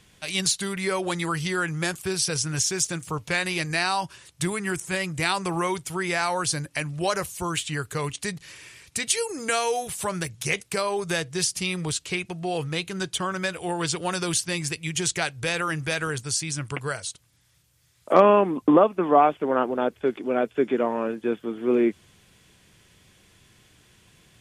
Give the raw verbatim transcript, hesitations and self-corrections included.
in studio when you were here in Memphis as an assistant for Penny, and now doing your thing down the road three hours, and, and what a first-year coach. Did did you know from the get-go that this team was capable of making the tournament, or was it one of those things that you just got better and better as the season progressed? Um, loved the roster when I when I took when I took it on. It just was really